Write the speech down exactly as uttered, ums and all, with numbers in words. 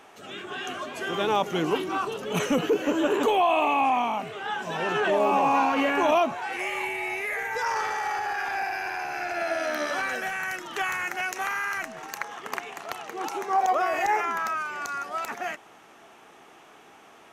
But then I'll play room. Go on! Oh, oh yeah! Go on! What's the matter with him?